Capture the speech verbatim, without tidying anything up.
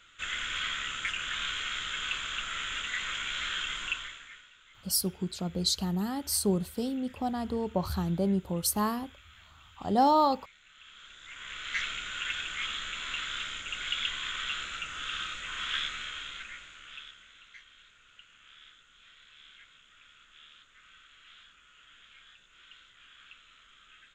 سکوت را بشکند، سرفه‌ای می کند و با خنده می پرسد حالا